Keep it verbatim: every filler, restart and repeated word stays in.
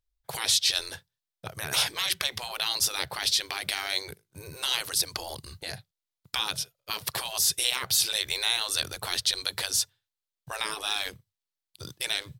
question. I mean, most people would answer that question by going, neither is important. Yeah. But, of course, he absolutely nails it, the question, because Ronaldo, you know,